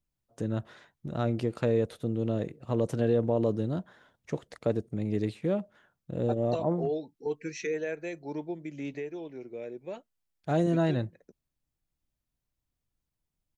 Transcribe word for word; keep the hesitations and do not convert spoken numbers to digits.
attığına, hangi kayaya tutunduğuna, halatı nereye bağladığına çok dikkat etmen gerekiyor. Ee, Hatta ama o o tür şeylerde grubun bir lideri oluyor galiba. aynen Bütün aynen.